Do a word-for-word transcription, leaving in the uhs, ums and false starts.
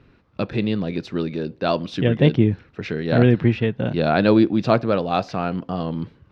opinion, like it's really good. The album's super yeah, good. Yeah, thank you. For sure, yeah. I really appreciate that. Yeah, I know we, we talked about it last time. Um,